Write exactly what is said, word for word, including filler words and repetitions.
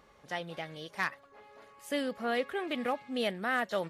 ใจมีดังนี้ค่ะสื่อเผยเครื่องบินรบเมียนมาโจม